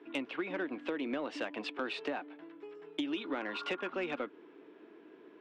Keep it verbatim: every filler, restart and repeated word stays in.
and three hundred thirty milliseconds per step. Elite runners typically have a